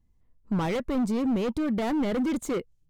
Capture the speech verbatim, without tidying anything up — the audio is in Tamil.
மழை பெஞ்சு மேட்டூர் டேம் நிறைஞ்சிடுச்சு.